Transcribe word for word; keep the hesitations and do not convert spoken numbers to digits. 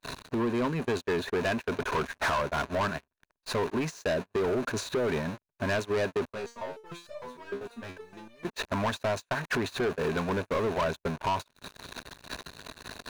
We were the only visitors who had entered the torture tower that morning, so at least said the old custodian, and as we had replaced all four cells, we were able to make a minute and more satisfactory survey than would have otherwise been possible.